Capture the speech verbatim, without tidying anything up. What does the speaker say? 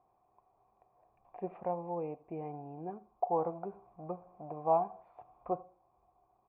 цифровое пианино корг б два сп